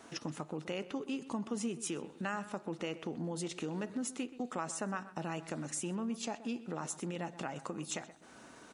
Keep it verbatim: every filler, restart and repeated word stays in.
fakultetu i kompoziciju na Fakultetu muzičke umetnosti u klasama Rajka Maksimovića i Vlastimira Trajkovića.